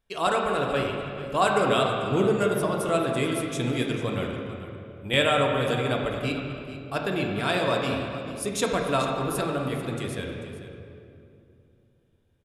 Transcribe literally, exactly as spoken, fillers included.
ఈ ఆరోపణలపై కార్డోనా మూడున్నర సంవత్సరాల జైలు శిక్షను ఎదుర్కొన్నాడు. నేరారోపణ జరిగినప్పటికీ అతని న్యాయవాది శిక్ష పట్ల ఉపశమనం వ్యక్తం చేశారు.